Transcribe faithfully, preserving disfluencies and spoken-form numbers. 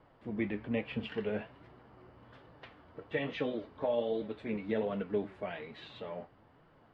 will be the connections for the potential call between the yellow and the blue phase. So